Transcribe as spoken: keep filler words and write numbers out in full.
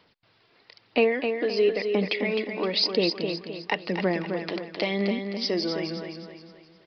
Air was either entering or escaping at the rim with a thin, sizzling